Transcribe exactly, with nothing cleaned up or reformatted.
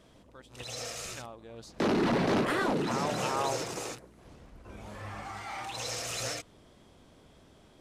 person hits me. You know how it goes. Ow! Ow! Ow!